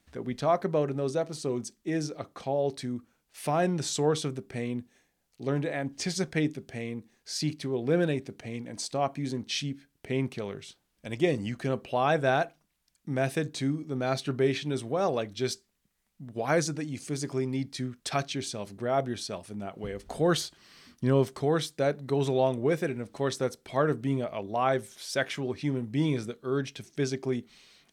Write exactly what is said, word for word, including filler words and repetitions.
that we talk about in those episodes is a call to find the source of the pain, learn to anticipate the pain, seek to eliminate the pain, and stop using cheap painkillers. And again, you can apply that method to the masturbation as well. Like, just why is it that you physically need to touch yourself, grab yourself in that way? Of course, you know, of course that goes along with it. And of course, that's part of being a, a live sexual human being, is the urge to physically